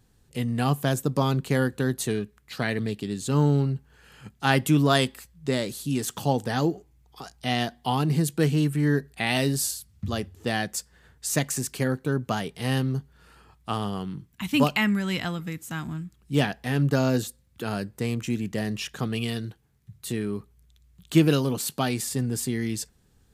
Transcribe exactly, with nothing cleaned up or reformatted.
enough as the Bond character to try to make it his own. I do like that he is called out at, on his behavior as like that sexist character by M. Um, I think but, M really elevates that one. Yeah, M does. Uh, Dame Judi Dench coming in to give it a little spice in the series.